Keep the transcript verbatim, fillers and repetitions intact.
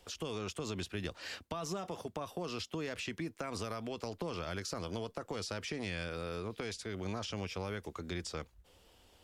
Что, что за беспредел? По запаху похоже, что и общепит там заработал тоже. Александр, ну вот такое сообщение, ну то есть как бы нашему человеку, как говорится...